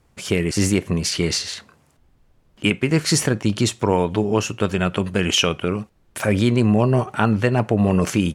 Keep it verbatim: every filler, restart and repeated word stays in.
χέρι στις διεθνείς σχέσεις. Η επίτευξη στρατηγικής πρόοδου όσο το δυνατόν περισσότερο θα γίνει μόνο αν δεν απομονωθεί η